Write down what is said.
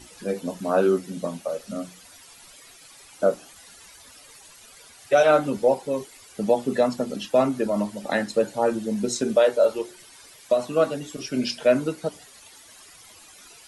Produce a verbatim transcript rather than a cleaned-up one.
Vielleicht nochmal irgendwann bald, ne? Ja. ja, ja, eine Woche. Eine Woche ganz, ganz entspannt. Wir waren noch, noch ein, zwei Tage so ein bisschen weiter. Also Barcelona hat ja nicht so schöne Strände.